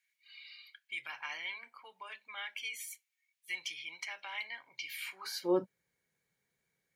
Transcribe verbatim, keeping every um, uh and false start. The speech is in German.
Wie bei allen Koboldmakis sind die Hinterbeine und die Fußwurzeln